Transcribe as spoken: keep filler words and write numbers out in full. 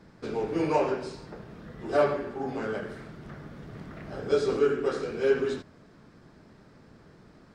About new knowledge to help improve my life. And that's a very question every